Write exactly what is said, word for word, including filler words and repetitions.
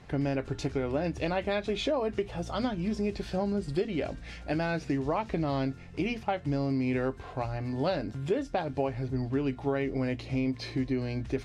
recommend a particular lens, and I can actually show it because I'm not using it to film this video, and that is the Rokinon eighty-five millimeter prime lens. This bad boy has been really great when it came to doing different